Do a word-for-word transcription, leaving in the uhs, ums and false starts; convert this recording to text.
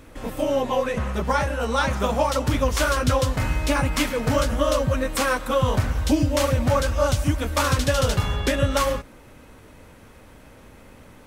Perform on it, the brighter the light, the harder we gon' shine on them. Gotta give it one hundred when the time comes. Who want it more than us? You can find none. Been alone.